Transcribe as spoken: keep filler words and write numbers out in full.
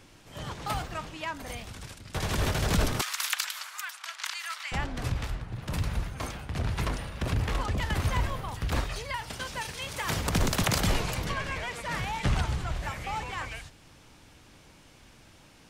¡Otro fiambre! ¡Me están tiroteando! ¡Voy a lanzar humo! ¡Lanzo termitas! ¡No regresa a él, soplapollas!